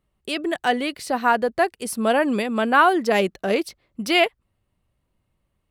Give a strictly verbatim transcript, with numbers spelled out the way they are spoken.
इब्न अलीक शहादतक स्मरणमे मनाओल जाइत अछि जे